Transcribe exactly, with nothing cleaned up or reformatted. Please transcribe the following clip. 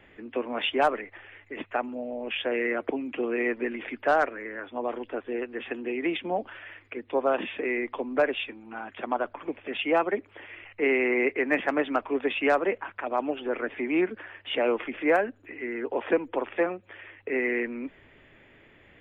en torno a Xiabre. Estamos eh, a punto de, de licitar eh, as novas rutas de, de sendeirismo, que todas eh, converxen na chamada Cruz de Xiabre. Eh, en esa mesma Cruz de Xiabre acabamos de recibir, xa é oficial, eh, o cen por cen eh,